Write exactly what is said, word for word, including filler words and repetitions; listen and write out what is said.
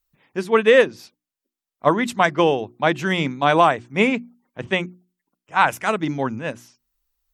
This is what it is. I'll reach my goal, my dream, my life. Me, I think, God, it's got to be more than this.